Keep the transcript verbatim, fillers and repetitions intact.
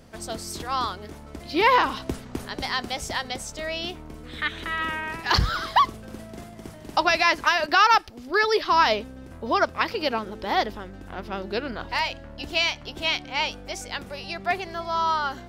We're so strong. Yeah. I, I miss a mystery. Okay, guys, I got up really high. Hold up, I could get on the bed if I'm if I'm good enough. Hey, you can't, you can't. Hey, this, I'm, you're breaking the law.